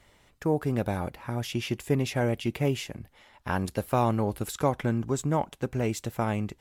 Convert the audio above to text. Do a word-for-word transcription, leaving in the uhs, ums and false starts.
talking about how she should finish her education, and the far north of Scotland was not the place to find